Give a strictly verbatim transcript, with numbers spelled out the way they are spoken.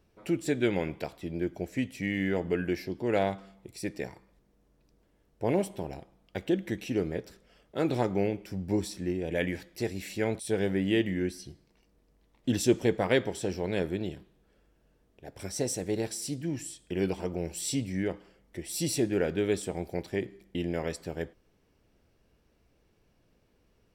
toutes ces demandes, tartines de confiture, bol de chocolat, et cetera. Pendant ce temps-là, à quelques kilomètres, un dragon tout bosselé, à l'allure terrifiante, se réveillait lui aussi. Il se préparait pour sa journée à venir. La princesse avait l'air si douce et le dragon si dur que si ces deux-là devaient se rencontrer, il ne resterait